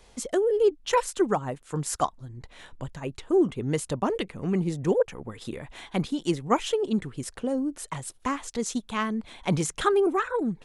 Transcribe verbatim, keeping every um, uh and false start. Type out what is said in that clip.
has only just arrived from Scotland, but I told him Mister Bundercombe and his daughter were here, and he is rushing into his clothes as fast as he can, and is coming round.